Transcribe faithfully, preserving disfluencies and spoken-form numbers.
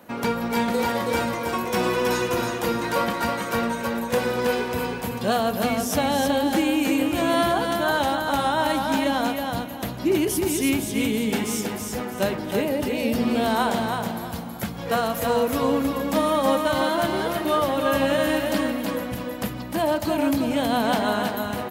Τα κερινά τα φορούν όταν χορεύουν τα κορμιά